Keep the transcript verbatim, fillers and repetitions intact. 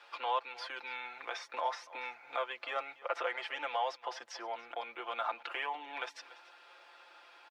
Norden, Süden, Westen, Osten navigieren. Also eigentlich wie eine Mausposition. Und über eine Handdrehung lässt